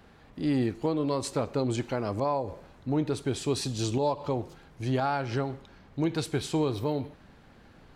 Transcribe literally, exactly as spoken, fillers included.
E quando nós tratamos de carnaval, muitas pessoas se deslocam, viajam, muitas pessoas vão